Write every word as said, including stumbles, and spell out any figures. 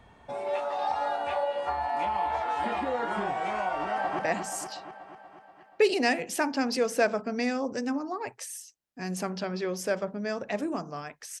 Best. But you know, sometimes you'll serve up a meal that no one likes, and sometimes you'll serve up a meal that everyone likes.